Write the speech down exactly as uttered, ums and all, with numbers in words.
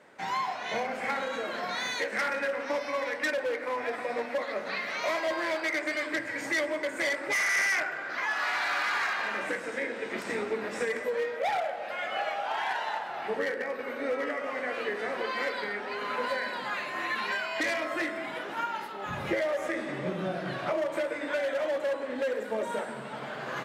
Oh, it's hotter than, it's hotter than a muffler on a getaway car on this motherfucker. All my real niggas in this bitch can still with me saying, what? And the sex of niggas if you still with me saying, woo! For real, y'all looking good. Where y'all going after this? Y'all look nice, man. What's that? K L C. K L C. I want to tell these ladies, I want to talk to these ladies for a second.